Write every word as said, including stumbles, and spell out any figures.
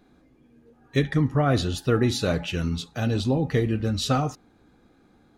It comprises thirty sections and is located in South